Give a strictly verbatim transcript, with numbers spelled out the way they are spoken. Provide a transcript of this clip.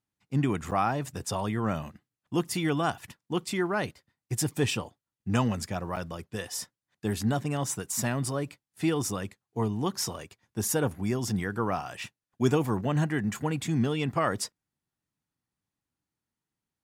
into a drive that's all your own. Look to your left. Look to your right. It's official. No one's got a ride like this. There's nothing else that sounds like, feels like, or looks like the set of wheels in your garage. With over one hundred twenty-two million parts,